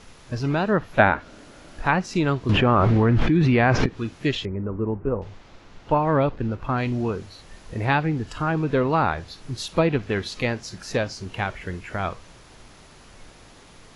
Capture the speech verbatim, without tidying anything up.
As a matter of fact, Patsy and Uncle John were enthusiastically fishing in the Little Bill, far up in the pine woods, and having the time of their lives in spite of their scant success in capturing trout.